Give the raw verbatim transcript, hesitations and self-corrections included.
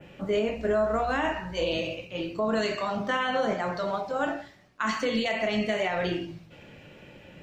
de prórroga del cobro de contado del automotor hasta el día treinta de abril.